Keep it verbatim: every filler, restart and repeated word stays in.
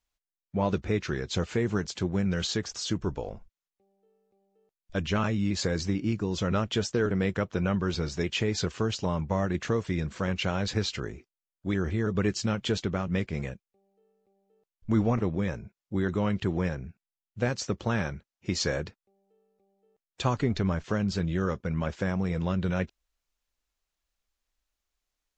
while the Patriots are favorites to win their sixth Super Bowl. Ajayi says the Eagles are not just there to make up the numbers as they chase a first Lombardi trophy in franchise history. "We're here, but it's not just about making it. We want to win, we're going to win. That's the plan," he said. "Talking to my friends in Europe and my family in London, I